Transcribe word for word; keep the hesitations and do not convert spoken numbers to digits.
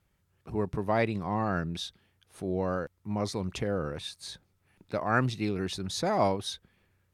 who are providing arms for Muslim terrorists. The arms dealers themselves